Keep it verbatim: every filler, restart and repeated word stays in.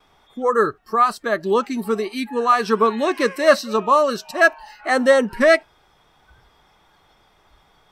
quarter prospect looking for the equalizer, but look at this as the ball is tipped and then picked.